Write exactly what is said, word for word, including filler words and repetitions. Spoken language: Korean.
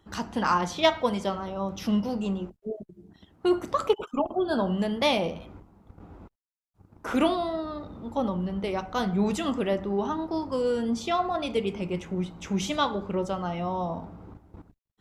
같은 아시아권이잖아요. 중국인이고. 그 딱히 그런 거는 없는데, 그런 건 없는데, 약간 요즘 그래도 한국은 시어머니들이 되게 조, 조심하고 그러잖아요.